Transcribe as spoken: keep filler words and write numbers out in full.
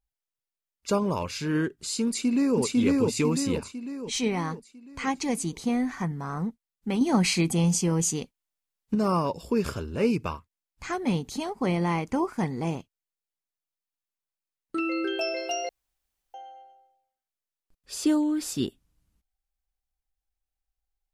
张老师星期六也不休息啊？是啊，他这几天很忙，没有时间休息。那会很累吧？他每天回来都很累。休息。